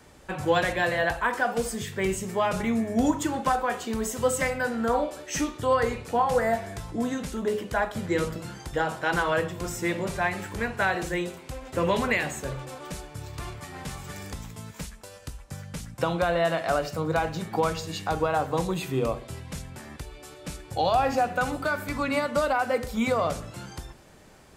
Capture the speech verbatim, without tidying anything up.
Agora, galera, acabou o suspense, vou abrir o último pacotinho. E se você ainda não chutou aí qual é o youtuber que tá aqui dentro, já tá na hora de você botar aí nos comentários, hein? Então vamos nessa. Então, galera, elas estão viradas de costas, agora vamos ver, ó. Ó, já estamos com a figurinha dourada aqui, ó.